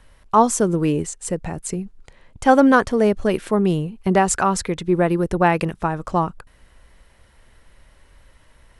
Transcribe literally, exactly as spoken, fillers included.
"Also, Louise," said Patsy, "tell them not to lay a plate for me, and ask Oscar to be ready with the wagon at five o'clock.